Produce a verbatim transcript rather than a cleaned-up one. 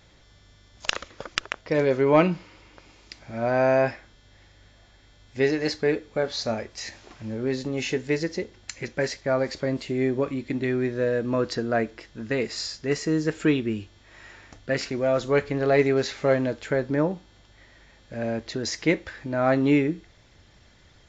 Okay everyone, uh, visit this website, and the reason you should visit it is basically I'll explain to you what you can do with a motor like this. This is a freebie. Basically where I was working, the lady was throwing a treadmill uh, to a skip. Now I knew